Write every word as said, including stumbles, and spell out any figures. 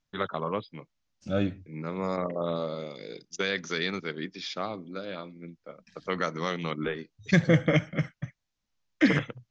لك على راسنا. ايوه. انما زيك زينا زي بقية الشعب، لا يا عم، انت هتوجع دماغنا ولا ايه؟